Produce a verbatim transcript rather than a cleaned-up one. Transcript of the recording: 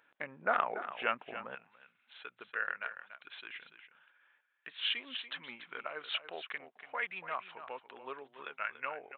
And now, gentlemen, said the baronet with decision, it seems to me that I have spoken quite enough about the little that I know